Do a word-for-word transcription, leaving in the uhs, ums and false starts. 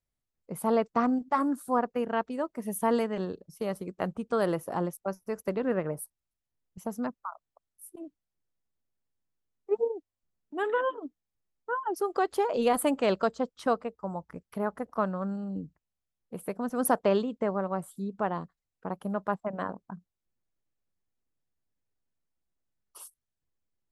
eh, sale tan, tan fuerte y rápido que se sale del, sí, así tantito del, es- al espacio exterior y regresa. Esas me... Sí, sí. No, no, no, es un coche y hacen que el coche choque como que creo que con un, este, ¿cómo se llama? Un satélite o algo así para, para que no pase nada.